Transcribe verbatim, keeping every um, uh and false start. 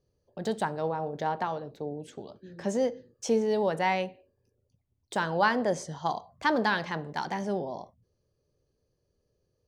我就转个弯我就要到我的租屋处了、嗯、可是其实我在转弯的时候他们当然看不到，但是我